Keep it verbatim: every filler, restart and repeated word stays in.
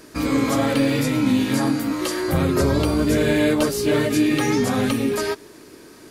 Tumarengiam, Algone was Yadi Mai.